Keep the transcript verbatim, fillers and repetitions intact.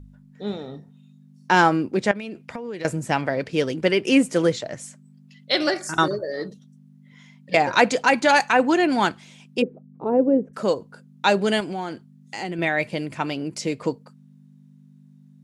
Mm. Um, which, I mean, probably doesn't sound very appealing, but it is delicious. It looks um, good. Yeah, I, do, I, do, I wouldn't want, if I was cook, I wouldn't want an American coming to cook